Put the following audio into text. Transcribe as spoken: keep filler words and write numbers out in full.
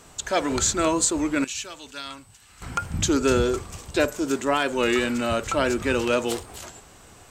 It's covered with snow, so we're going to shovel down to the depth of the driveway and uh, try to get a level